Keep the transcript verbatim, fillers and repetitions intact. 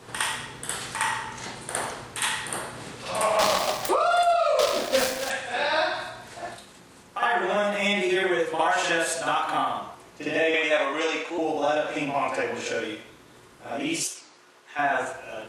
Hi everyone, Andy here with bar chefs dot com. Today we have a really cool let-up ping pong table to show you. Uh, these have uh,